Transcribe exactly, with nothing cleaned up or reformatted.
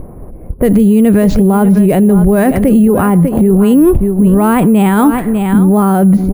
that the universe loves you, and the work that you are doing right now loves